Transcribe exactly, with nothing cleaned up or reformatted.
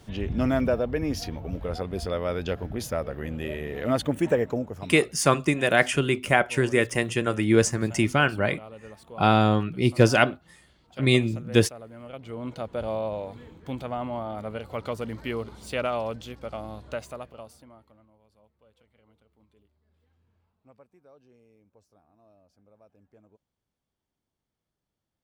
Non è andata benissimo, comunque la salvezza l'avevate già conquistata, quindi è una sconfitta che comunque fa male. Something that actually captures the attention of the U S M N T fan, right? Um, because I'm, I mean, this... l'abbiamo raggiunta, però puntavamo ad avere qualcosa di in più sia da oggi, però testa alla prossima con la nuova Soppo e cercheremo i tre punti lì. Una partita oggi un po' strana, no? Sembravate in pieno